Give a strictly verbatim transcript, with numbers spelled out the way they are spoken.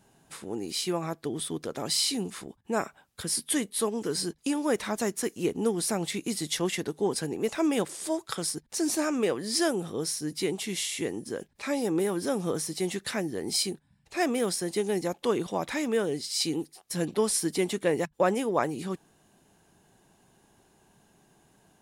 你希望他读书得到幸福，那可是最终的是因为他在这沿路上去一直求学的过程里面，他没有 focus， 甚至他没有任何时间去选人，他也没有任何时间去看人性，他也没有时间跟人家对话，他也没有行很多时间去跟人家玩一玩以后